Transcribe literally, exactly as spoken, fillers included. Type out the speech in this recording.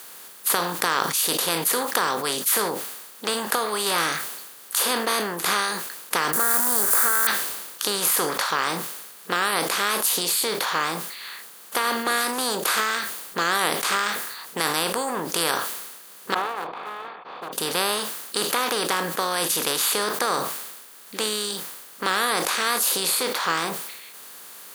宗教是天主教为主，恁各位啊，千万唔通甲妈咪他基属团、马耳他骑士团、甲马尼他、马耳他两个母唔对。马耳他是伫咧意大利南部的一个小岛，离马耳他骑士团